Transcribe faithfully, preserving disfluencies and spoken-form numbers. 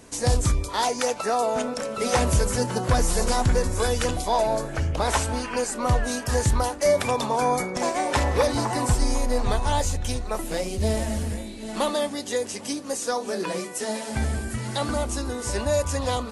How you doing? The answer to the question I've been praying for. My sweetness, my weakness, my evermore. Well, you can see it in my eyes, you keep me faded. My Mary Jane, she keep me so elated. I'm not hallucinating, I'm